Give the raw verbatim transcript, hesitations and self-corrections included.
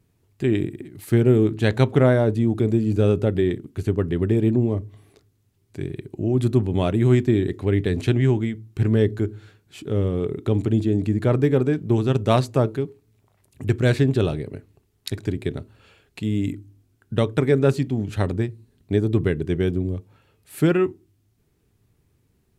ਤੇ ਫਿਰ ਚੈੱਕਅਪ ਕਰਾਇਆ ਜੀ, ਉਹ ਕਹਿੰਦੇ ਜੀ ਜ਼ਿਆਦਾ ਤੁਹਾਡੇ ਕਿਸੇ ਵੱਡੇ ਵਡੇਰੇ ਨੂੰ ਆ। ਅਤੇ ਉਹ ਜਦੋਂ ਬਿਮਾਰੀ ਹੋਈ ਤਾਂ ਇੱਕ ਵਾਰੀ ਟੈਨਸ਼ਨ ਵੀ ਹੋ ਗਈ। ਫਿਰ ਮੈਂ ਇੱਕ ਕੰਪਨੀ ਚੇਂਜ ਕੀਤੀ, ਕਰਦੇ ਕਰਦੇ ਦੋ ਹਜ਼ਾਰ ਦਸ ਤੱਕ ਡਿਪਰੈਸ਼ਨ ਚਲਾ ਗਿਆ ਮੈਂ ਇੱਕ ਤਰੀਕੇ ਨਾਲ, ਕਿ ਡਾਕਟਰ ਕਹਿੰਦਾ ਸੀ ਤੂੰ ਛੱਡ ਦੇ, ਨਹੀਂ ਤਾਂ ਤੂੰ ਬੈੱਡ 'ਤੇ ਪੈ ਜਾਊਗਾ। ਫਿਰ